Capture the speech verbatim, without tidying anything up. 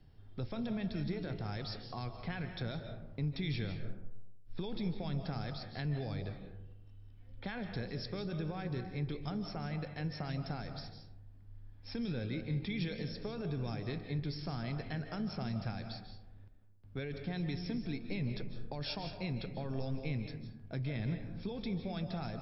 The fundamental data types are character, integer, floating point types and void. Character is further divided into unsigned and signed types. Similarly, integer is further divided into signed and unsigned types, where it can be simply int or short int or long int. Again, floating point types